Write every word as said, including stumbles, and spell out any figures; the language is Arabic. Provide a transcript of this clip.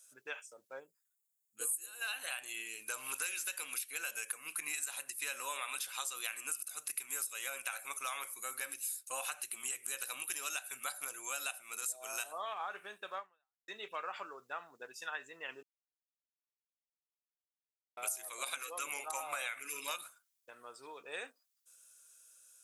بتحصل فاهم. بس لا يعني ده المدرس ده كان مشكله، ده كان ممكن يأذي حد فيها اللي هو ما عملش حظر. يعني الناس بتحط كميه صغيره، انت على كلامك لو عمل فجار جامد فهو حط كميه كبيره، ده كان ممكن يولع في المحمل ويولع في المدرسه آه كلها. اه عارف انت بقى عايزين يفرحوا اللي قدام، مدرسين عايزين يعملوا بس يفرحوا اللي قدامهم فهم يعملوا نار. كان مذهول ايه